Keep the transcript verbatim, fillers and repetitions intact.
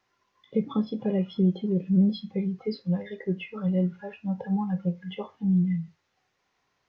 Les principales activités de la municipalité sont l'agriculture et l'élevage, notamment l'agriculture familiale.